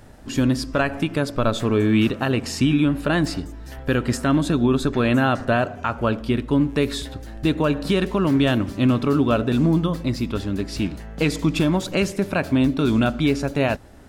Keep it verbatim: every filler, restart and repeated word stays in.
Opciones prácticas para sobrevivir al exilio en Francia, pero que estamos seguros se pueden adaptar a cualquier contexto de cualquier colombiano en otro lugar del mundo en situación de exilio. Escuchemos este fragmento de una pieza teatral.